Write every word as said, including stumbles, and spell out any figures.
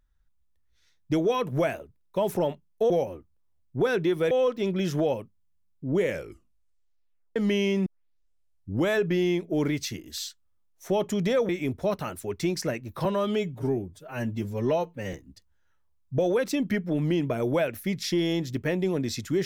The word well come from old world. Well dey very old English word well. It mean well-being or riches. For today, we important for things like economic growth and development. But wetin people mean by wealth fit change depending on the situation.